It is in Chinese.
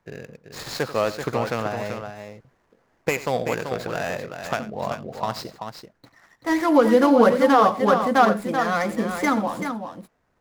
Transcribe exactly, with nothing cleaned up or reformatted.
呃适合初中生来背诵或者说是来揣摩模仿写。但是我觉得我知道我知道济南，而且向往向往